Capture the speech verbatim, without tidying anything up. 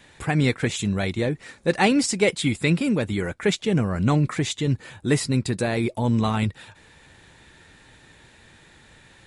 Premier Christian Radio that aims to get you thinking, whether you're a Christian or a non-Christian, listening today online.